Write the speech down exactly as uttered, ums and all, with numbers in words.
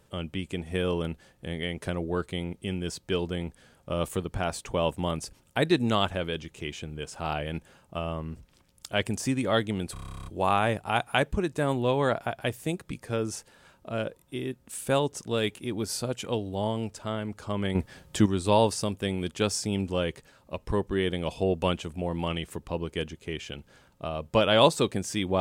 on Beacon Hill and, and, and kind of working in this building uh, for the past twelve months, I did not have education this high. And um, I can see the arguments why. I, I put it down lower, I, I think because uh, it felt like it was such a long time coming to resolve something that just seemed like appropriating a whole bunch of more money for public education. Uh, but I also can see why